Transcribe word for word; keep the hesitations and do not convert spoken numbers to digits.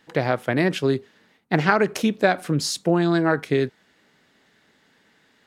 to have financially, and how to keep that from spoiling our kids.